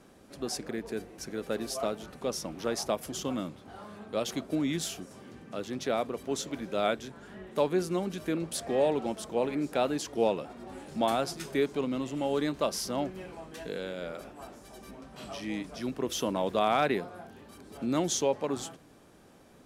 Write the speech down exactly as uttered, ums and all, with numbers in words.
da Secretaria de Estado de Educação, já está funcionando. Eu acho que com isso a gente abre a possibilidade, talvez não de ter um psicólogo, uma psicóloga em cada escola, mas de ter pelo menos uma orientação é, de, de um profissional da área, não só para os